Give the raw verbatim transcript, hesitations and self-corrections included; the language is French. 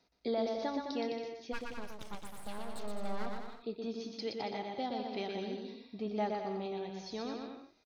La cinquième circonscription du Nord était située à la périphérie de l'agglomération